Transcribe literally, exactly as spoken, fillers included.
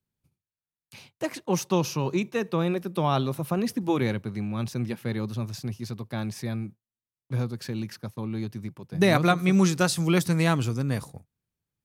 Εντάξει, ωστόσο, είτε το ένα είτε το άλλο θα φανεί στην πορεία, ρε παιδί μου, αν σε ενδιαφέρει όντως αν θα συνεχίσει να το κάνεις ή αν δεν θα το εξελίξει καθόλου ή οτιδήποτε. Ναι, απλά θα... μην μου ζητάς συμβουλές στο ενδιάμεσο, δεν έχω.